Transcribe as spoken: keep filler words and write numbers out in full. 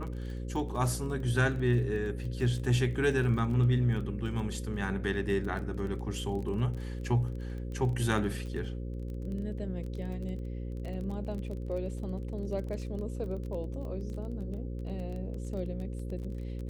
Çok aslında güzel bir e, fikir. Teşekkür ederim. Ben bunu bilmiyordum. Duymamıştım yani belediyelerde böyle kurs olduğunu. Çok çok güzel bir fikir. Ne demek yani e, madem çok böyle sanattan uzaklaşmana sebep oldu o yüzden hani e, söylemek istedim.